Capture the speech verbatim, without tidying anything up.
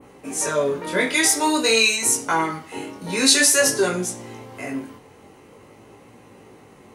So drink your smoothies, um, use your systems, and